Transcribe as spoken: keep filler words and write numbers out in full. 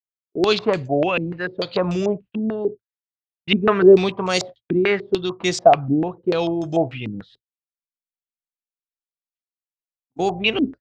Hoje é boa ainda, só que é muito, digamos, é muito mais preço do que sabor, que é o bovinos. Bovinos